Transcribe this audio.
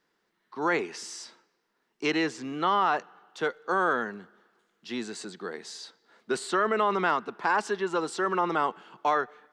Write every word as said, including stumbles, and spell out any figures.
grace. It is not to earn Jesus' grace. The Sermon on the Mount, the passages of the Sermon on the Mount are